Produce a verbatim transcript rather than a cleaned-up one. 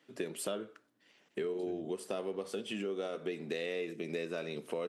tempo, sabe? Eu Sim. gostava bastante de jogar Ben dez, Ben dez Alien Force.